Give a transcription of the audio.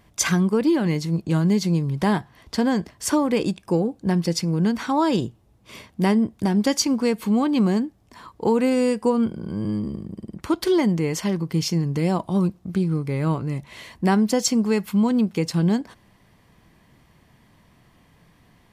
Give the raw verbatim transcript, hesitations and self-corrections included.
장거리 연애 중, 연애 중입니다. 저는 서울에 있고 남자친구는 하와이. 남, 남자친구의 부모님은 오레곤 음, 포틀랜드에 살고 계시는데요. 어, 미국에요. 네. 남자친구의 부모님께 저는